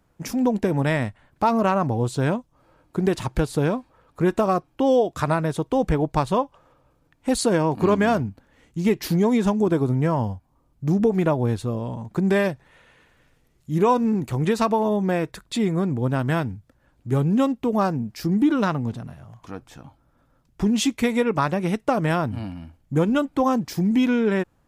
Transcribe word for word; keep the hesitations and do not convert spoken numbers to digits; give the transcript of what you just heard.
충동 때문에 빵을 하나 먹었어요. 근데 잡혔어요. 그랬다가 또 가난해서 또 배고파서 했어요. 그러면 음. 이게 중형이 선고되거든요. 누범이라고 해서. 근데 이런 경제사범의 특징은 뭐냐면 몇 년 동안 준비를 하는 거잖아요. 그렇죠. 분식회계를 만약에 했다면 음. 몇 년 동안 준비를